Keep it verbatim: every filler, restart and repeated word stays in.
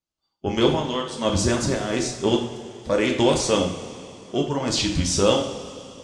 O meu valor dos novecentos reais eu farei doação, ou para uma instituição,